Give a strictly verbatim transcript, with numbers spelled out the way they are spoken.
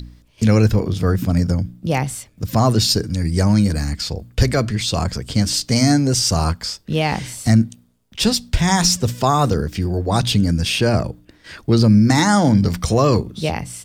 You know what I thought was very funny, though? Yes. The father's sitting there yelling at Axel, pick up your socks. I can't stand the socks. Yes. And just past the father, if you were watching in the show, was a mound of clothes. Yes.